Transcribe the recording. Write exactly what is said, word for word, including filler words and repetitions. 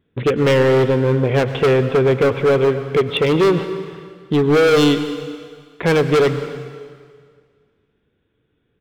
get married and then they have kids or they go through other big changes, you really kind of get a